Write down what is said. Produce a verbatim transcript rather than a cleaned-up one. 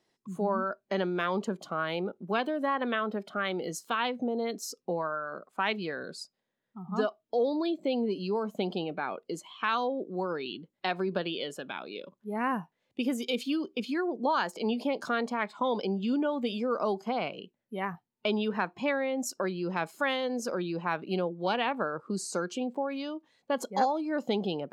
mm-hmm. for an amount of time, whether that amount of time is five minutes or five years, uh-huh. the only thing that you're thinking about is how worried everybody is about you. Yeah. Because if you if you're lost and you can't contact home and you know that you're okay. Yeah. And you have parents or you have friends or you have, you know, whatever who's searching for you, that's yep. all you're thinking about.